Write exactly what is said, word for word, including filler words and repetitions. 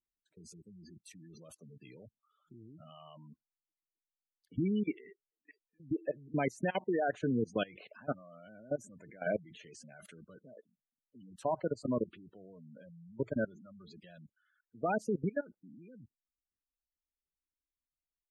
because I think he's got two years left on the deal. Mm-hmm. Um, he, my snap reaction was like, I don't know, that's not the guy I'd be chasing after. But uh, you know, talking to some other people and, and looking at his numbers again, lastly, he got, he got